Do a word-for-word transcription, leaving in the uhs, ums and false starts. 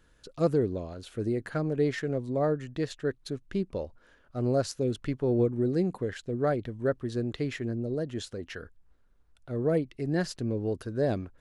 other laws for the accommodation of large districts of people, unless those people would relinquish the right of representation in the legislature, a right inestimable to them,